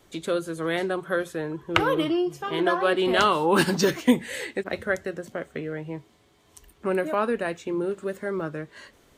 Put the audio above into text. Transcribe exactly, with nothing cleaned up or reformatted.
She chose this random person who no, I didn't. It's fine. Ain't nobody know. I'm joking. I corrected this part for you right here. When her yep. father died, she moved with her mother